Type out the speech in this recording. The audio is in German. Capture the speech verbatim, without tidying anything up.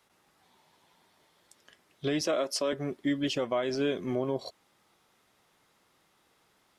Laser erzeugen üblicherweise monochrom.